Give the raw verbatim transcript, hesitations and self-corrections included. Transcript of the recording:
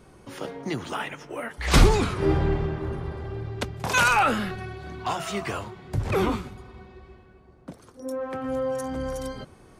A new line of work. Off you go.